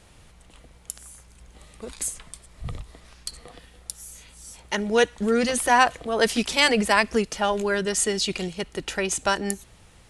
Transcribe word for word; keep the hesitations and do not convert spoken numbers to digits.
Whoops. And what root is that? Well, if you can't exactly tell where this is, you can hit the trace button